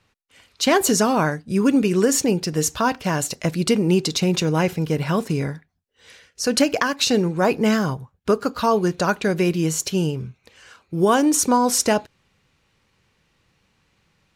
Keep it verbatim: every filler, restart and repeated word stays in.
Chances are you wouldn't be listening to this podcast if you didn't need to change your life and get healthier. So take action right now. Book a call with Doctor Ovadia's team. One small step